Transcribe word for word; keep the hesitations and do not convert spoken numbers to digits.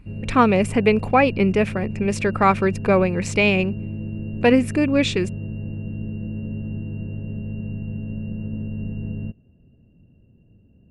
Thomas had been quite indifferent to Mister Crawford's going or staying, but his good wishes